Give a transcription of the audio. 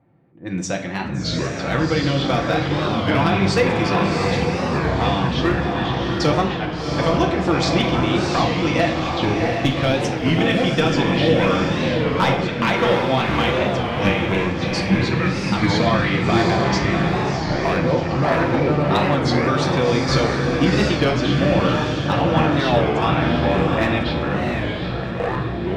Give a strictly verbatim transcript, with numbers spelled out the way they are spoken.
in the second half of the story. So everybody knows about that. We don't have any safeties on it. Um, so if I'm, if I'm looking for a sneaky need, probably Edge. Because even if he does it more, I, I don't want my head to play with exclusives. I'm sorry if I have a stand. I want some versatility. So even if he does it more, I don't want him there all the time. And if